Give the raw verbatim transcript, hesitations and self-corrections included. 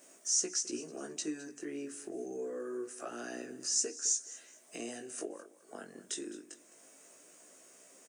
sixty, one, two, three, four, five, six, and four. One, two, three.